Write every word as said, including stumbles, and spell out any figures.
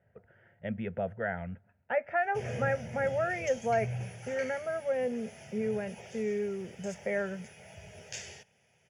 and be above ground. I kind of, my, my worry is like, do you remember when you went to the fair